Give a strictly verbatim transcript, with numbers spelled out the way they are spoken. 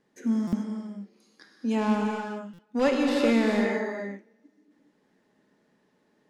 Mm. Yeah. What you share